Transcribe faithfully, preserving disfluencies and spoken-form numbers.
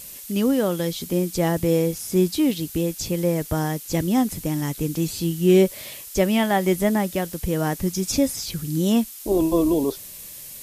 New York 了是点加呗，戏剧里边起来吧，怎么样子点啦？点这些语，怎么样啦？你在那角度陪娃，头几千十九年。哦，录录了。